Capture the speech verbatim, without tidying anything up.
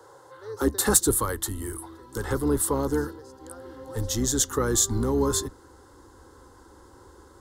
I testify to you that Heavenly Father and Jesus Christ know us